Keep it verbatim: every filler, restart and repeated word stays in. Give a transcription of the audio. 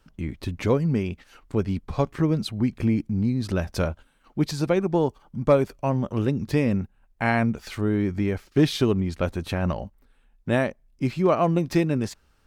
you to join me for the Podfluence Weekly newsletter, which is available both on LinkedIn and through the official newsletter channel. Now, if you are on LinkedIn and it's